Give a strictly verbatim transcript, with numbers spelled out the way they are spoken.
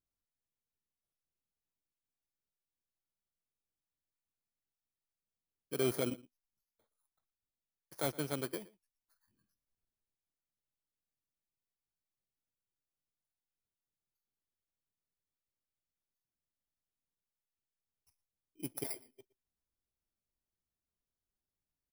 Pero usual, ¿estabas pensando qué? ¿Y qué?